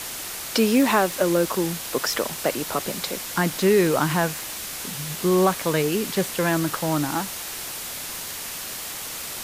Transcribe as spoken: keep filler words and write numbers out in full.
Do you have a local bookstore that you pop into? I do. I have, luckily, just around the corner,